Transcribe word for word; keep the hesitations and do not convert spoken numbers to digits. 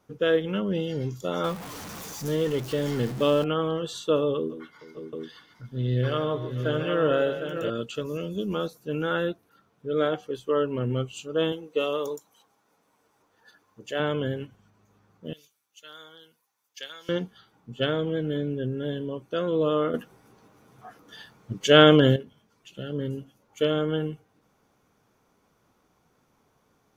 بگنویم با میره که میبانم soul. Yeah, I'll be kinda right. Our children did most tonight. Your life is worth my much than gold. We're jamming, we're jamming, jamming, jamming in the name of the Lord. We're jamming, jamming, jamming.